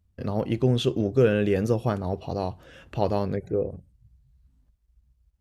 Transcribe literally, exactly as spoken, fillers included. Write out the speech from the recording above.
然后一共是五个人连着换，然后跑到跑到那个